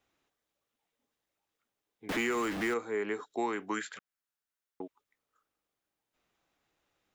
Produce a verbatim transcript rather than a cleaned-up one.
белый бегая легко и быстро